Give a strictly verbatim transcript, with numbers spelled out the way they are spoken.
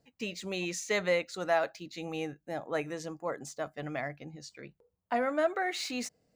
teach me civics without teaching me, you know, like this important stuff in American history. I remember she